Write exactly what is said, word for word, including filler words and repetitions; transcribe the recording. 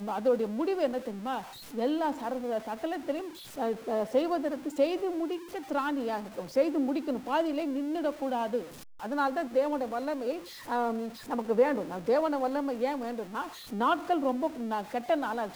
அதோடைய முடிவு என்ன தெரியுமா? எல்லாம் சர சகலத்திலையும் செய்வதற்கு செய்து முடிக்க திராணியாக இருக்கும். செய்து முடிக்கணும், பாதியிலே நின்றுடக்கூடாது. அதனால்தான் தேவனுடைய வல்லமை நமக்கு வேண்டும். தேவனுடைய வல்லமை ஏன் வேண்டும்னா, நாட்கள் ரொம்ப கெட்ட நாளாக